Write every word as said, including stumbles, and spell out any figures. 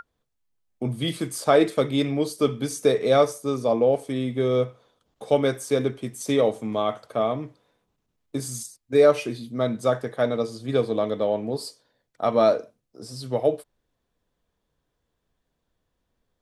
und wie viel Zeit vergehen musste, bis der erste salonfähige kommerzielle P C auf den Markt kam, ist es sehr, sch- ich meine, sagt ja keiner, dass es wieder so lange dauern muss, aber es ist überhaupt